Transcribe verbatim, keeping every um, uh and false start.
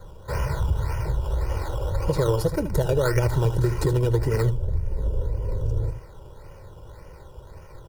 Okay, was that the dagger I got from like the beginning of the game?